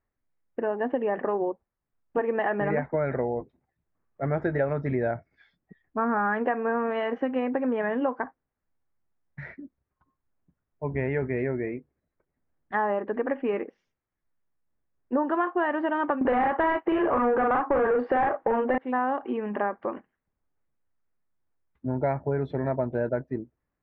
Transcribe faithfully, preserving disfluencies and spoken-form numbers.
Creo que sería el robot. Porque me- al menos me... Irías con el robot. Al menos tendría una utilidad. Ajá, en cambio me sé que para que me llamen loca. Ok, ok, ok. A ver, ¿tú qué prefieres? ¿Nunca más poder usar una pantalla táctil o nunca más poder usar un teclado y un ratón? Nunca vas a poder usar una pantalla táctil.